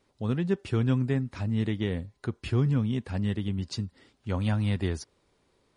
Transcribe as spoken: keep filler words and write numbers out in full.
오늘은 이제 변형된 다니엘에게 그 변형이 다니엘에게 미친 영향에 대해서